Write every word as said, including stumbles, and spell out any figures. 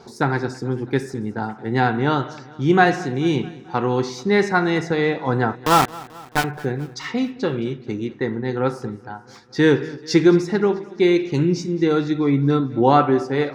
묵상하셨으면 좋겠습니다. 왜냐하면 이 말씀이 바로 시내산에서의 언약과 가장 큰 차이점이 되기 때문에 그렇습니다. 즉 지금 새롭게 갱신되어지고 있는 모압에서의